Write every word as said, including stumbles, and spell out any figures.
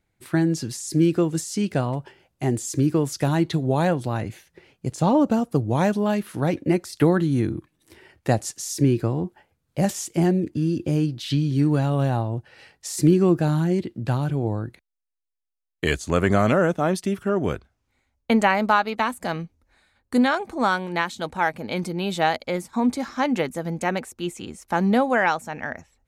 friends of Smeagol the Seagull and Smeagol's Guide to Wildlife. It's all about the wildlife right next door to you. That's Smeagol, S M E A G U L L, Smeagol Guide dot org. It's Living on Earth. I'm Steve Curwood. And I'm Bobby Bascom. Gunung Pulang National Park in Indonesia is home to hundreds of endemic species found nowhere else on Earth.